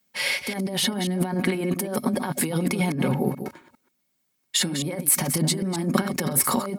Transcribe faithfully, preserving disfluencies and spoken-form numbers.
der an der Scheunenwand lehnte und abwehrend die Hände hob. Schon jetzt hatte Jim ein breiteres Kreuz